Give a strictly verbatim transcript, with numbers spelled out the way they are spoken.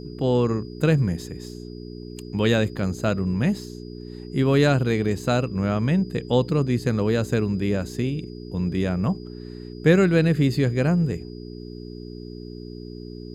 por tres meses. Voy a descansar un mes y voy a regresar nuevamente. Otros dicen lo voy a hacer un día sí, un día no. Pero el beneficio es grande.